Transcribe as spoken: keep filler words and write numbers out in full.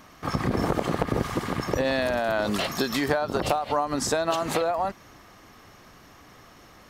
And did you have the top ramen sen on for that one?